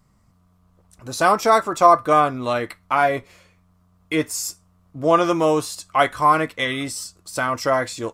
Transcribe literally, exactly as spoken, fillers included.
The soundtrack for Top Gun, like, I... It's one of the most iconic eighties soundtracks you'll